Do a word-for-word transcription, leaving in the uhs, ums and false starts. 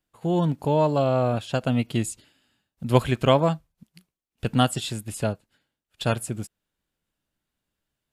Хун, кола, ще там якісь двохлітрова, п'ятнадцять шістдесят в чарці.